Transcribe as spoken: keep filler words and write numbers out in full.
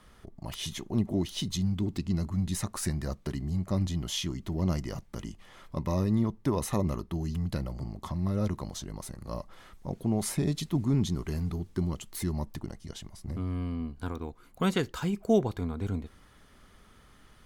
まあ、非常にこう非人道的な軍事作戦であったり民間人の死を厭わないであったり、まあ、場合によってはさらなる動員みたいなものも考えられるかもしれませんが、まあ、この政治と軍事の連動ってものはちょっと強まっていくような気がしますね。うーん、なるほど。これについて対抗馬というのは出るんです